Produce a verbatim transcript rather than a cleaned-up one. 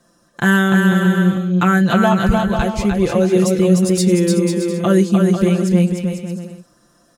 Um, and a lot of people attribute all those things to other human beings making